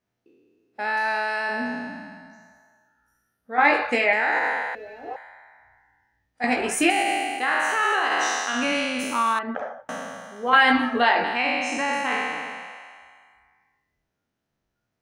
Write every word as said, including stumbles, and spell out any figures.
Uh, right there. Okay, you see it? That's how much I'm getting on one leg. Okay, so that's like